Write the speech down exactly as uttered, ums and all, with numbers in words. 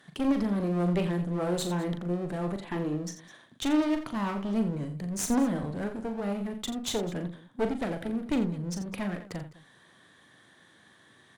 In the dining room behind the rose-lined blue velvet hangings, Julia Cloud lingered and smiled over the way her two children were developing opinions and character.